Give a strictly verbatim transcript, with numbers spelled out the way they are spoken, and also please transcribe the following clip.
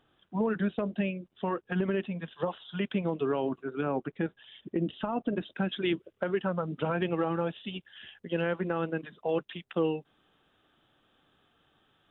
we want to do something for eliminating this rough sleeping on the roads as well, because in Southend especially, every time I'm driving around, I see, you know, every now and then these odd people